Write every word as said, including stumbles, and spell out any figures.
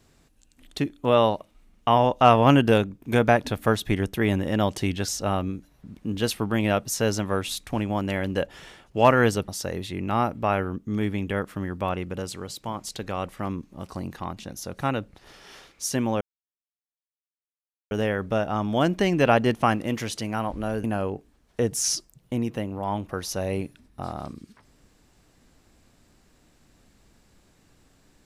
To, well, I'll, I wanted to go back to First Peter three in the N L T, just um, just for bringing it up. It says in verse twenty-one there, and that water is a saves you, not by removing dirt from your body, but as a response to God from a clean conscience. So kind of similar there. But um, one thing that I did find interesting, I don't know, you know, it's anything wrong per se. Um,